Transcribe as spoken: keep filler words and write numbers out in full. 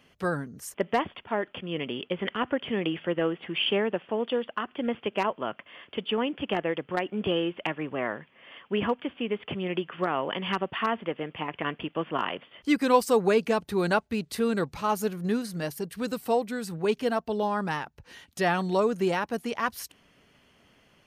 Burns. The Best Part community is an opportunity for those who share the Folgers optimistic outlook to join together to brighten days everywhere. We hope to see this community grow and have a positive impact on people's lives. You can also wake up to an upbeat tune or positive news message with the Folgers Waking Up Alarm app. Download the app at the App Store.